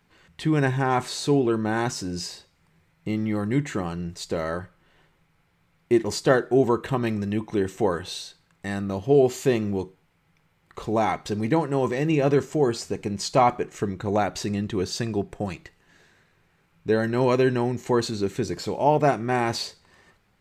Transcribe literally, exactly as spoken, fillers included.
two and a half solar masses in your neutron star, it'll start overcoming the nuclear force, and the whole thing will collapse. And we don't know of any other force that can stop it from collapsing into a single point. There are no other known forces of physics. So all that mass